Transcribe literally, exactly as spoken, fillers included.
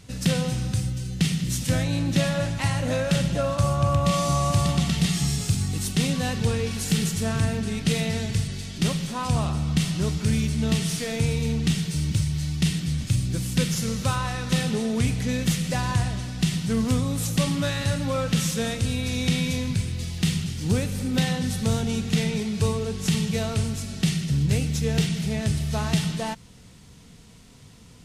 Stranger at her door. It's been that way since time began. No power, no greed, no shame. The fit survive and the weakest die. The rules for man were the same. With man's money came bullets and guns. Nature can't fight that.